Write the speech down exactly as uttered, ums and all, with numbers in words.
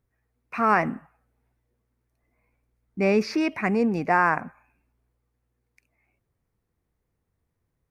반. 네 시 반입니다.